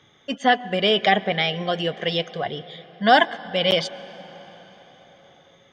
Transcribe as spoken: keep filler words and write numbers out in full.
Bakoitzak bere ekarpena egingo dio proiektuari, nork bere eskubidea.